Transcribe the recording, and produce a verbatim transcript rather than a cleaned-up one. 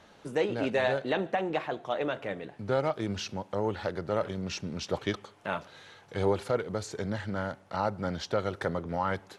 ازاي اذا لم تنجح القائمه كامله؟ ده رايي مش م... اول حاجه ده رايي مش مش دقيق. اه هو الفرق بس ان احنا قعدنا نشتغل كمجموعات